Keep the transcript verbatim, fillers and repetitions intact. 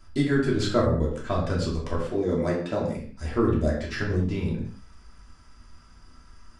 Eager to discover what the contents of the portfolio might tell me, I hurried back to Trimley Dean.